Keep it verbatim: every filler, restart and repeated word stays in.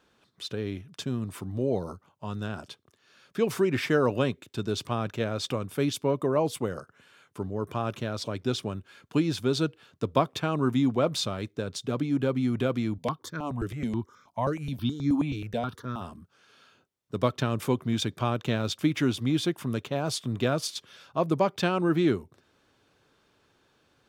Stay tuned for more on that. Feel free to share a link to this podcast on Facebook or elsewhere. For more podcasts like this one, please visit the Bucktown Review website. That's w w w dot bucktown review dot com. The Bucktown Folk Music Podcast features music from the cast and guests of the Bucktown Review.